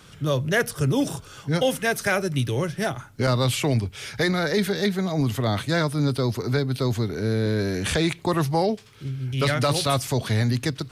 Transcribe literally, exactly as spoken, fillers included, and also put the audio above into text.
loopt net genoeg, ja. of net gaat het niet door. Ja, ja dat is zonde. Hey, nou even, even een andere vraag. Jij had het net over, we hebben het over uh, G-korfbal. Ja, dat, dat staat voor gehandicapten